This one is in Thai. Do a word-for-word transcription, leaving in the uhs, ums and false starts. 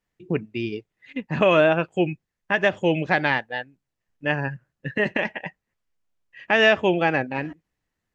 หุ่นดีโอ้โหคุมถ้าจะคุมขนาดนั้นนะฮะถ้าจะคุมขนาดนั้น